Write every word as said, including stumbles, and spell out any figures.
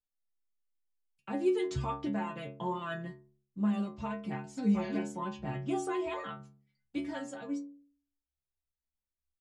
I've even talked about it on my other podcast, oh, yeah? Podcast Launchpad. Yes, I have. Because I was